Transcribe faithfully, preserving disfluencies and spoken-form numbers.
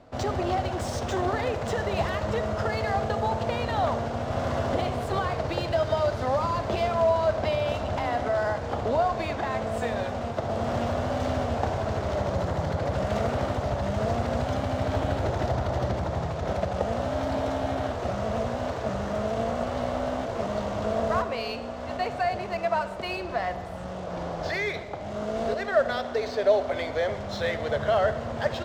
To be heading straight to the active crater of the volcano. This might be the most rock and roll thing ever. We'll be back soon. Rami, did they say anything about steam vents? See, believe it or not, they said opening them, say with a car, actually